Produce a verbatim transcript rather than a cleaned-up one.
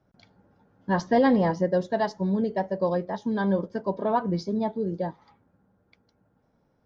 Gaztelaniaz eta euskaraz komunikatzeko gaitasuna neurtzeko probak diseinatu dira.